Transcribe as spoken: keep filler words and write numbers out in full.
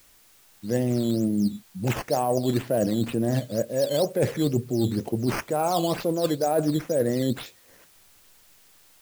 vem buscar algo diferente, né? É, é, é o perfil do público, buscar uma sonoridade diferente.